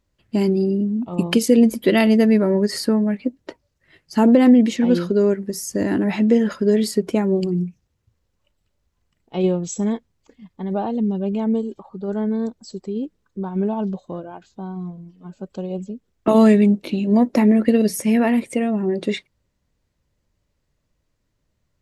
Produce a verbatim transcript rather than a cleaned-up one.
يعني اه. الكيس اللي انتي بتقولي عليه ده بيبقى موجود في السوبر ماركت. ساعات بنعمل بيه شوربة ايوه. خضار، بس انا بحب الخضار السوتيه عموما. ايوه بس انا انا بقى لما باجي اعمل خضار انا سوتيه بعمله على البخار، عارفه عارفه الطريقه دي. اه يا بنتي، ماما بتعمله كده، بس هي بقالها كتير أوي ما عملتوش.